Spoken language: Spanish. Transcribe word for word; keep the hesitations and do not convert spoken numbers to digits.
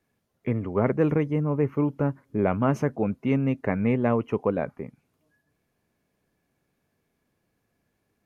En lugar del relleno de fruta, la masa contiene canela o chocolate.